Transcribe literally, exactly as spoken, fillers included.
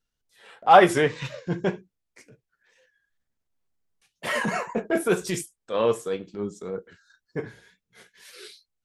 Ay, sí. Eso es chistoso incluso.